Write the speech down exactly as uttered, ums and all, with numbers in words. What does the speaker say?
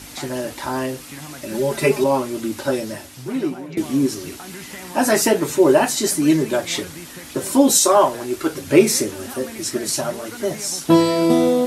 at a time, and it won't take long. You'll be playing that really, really easily. As I said before, that's just the introduction. The full song, when you put the bass in with it, is going to sound like this.